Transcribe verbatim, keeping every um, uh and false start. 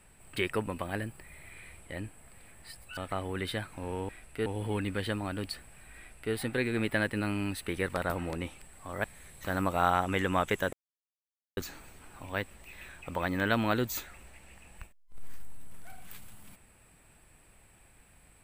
Jacob ang pangalan. Yan. Nakakahuli siya. Oh, pero huhuni ba siya mga lods? Pero siyempre gagamitan natin ng speaker para humuni. Alright. Sana maka may lumapit at okay. Abangan nyo na lang mga lods.